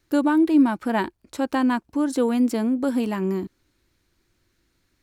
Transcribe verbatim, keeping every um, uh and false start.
गोबां दैमाफोरा छटा नागपुर जौयेनजों बोहैलाङो।